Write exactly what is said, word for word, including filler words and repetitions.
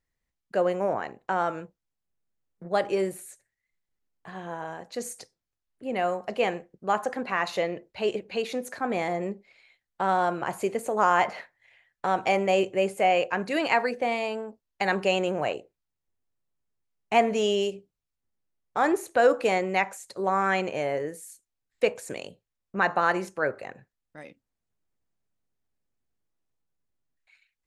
going on? Um, what is uh, just, you know, again, lots of compassion. Pa- patients come in. Um, I see this a lot. Um, and they, they say, I'm doing everything and I'm gaining weight. And the unspoken next line is, fix me. My body's broken. Right.